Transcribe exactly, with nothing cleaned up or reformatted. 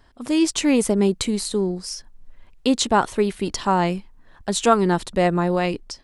Of these trees I made two stools, each about three feet high, and strong enough to bear my weight.